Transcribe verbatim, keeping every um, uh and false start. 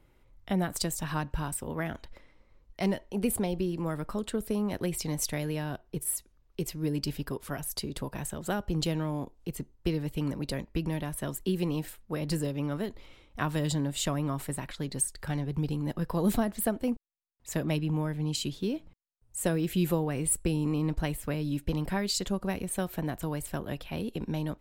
And that's just a hard pass all round. And this may be more of a cultural thing, at least in Australia. It's it's really difficult for us to talk ourselves up. In general, it's a bit of a thing that we don't big note ourselves, even if we're deserving of it. Our version of showing off is actually just kind of admitting that we're qualified for something. So it may be more of an issue here. So if you've always been in a place where you've been encouraged to talk about yourself and that's always felt okay, it may not